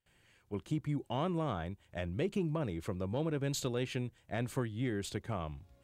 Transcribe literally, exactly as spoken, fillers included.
will keep you online and making money from the moment of installation and for years to come.